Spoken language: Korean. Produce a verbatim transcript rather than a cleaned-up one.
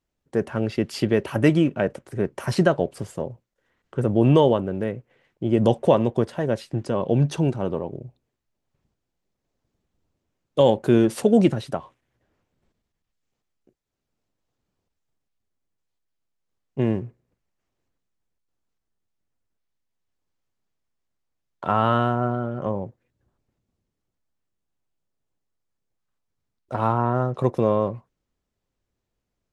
그때 당시에 집에 다대기, 아니, 그 다시다가 없었어. 그래서 못 넣어봤는데, 이게 넣고 안 넣고의 차이가 진짜 엄청 다르더라고. 어, 그 소고기 다시다. 응. 아, 어. 아, 그렇구나.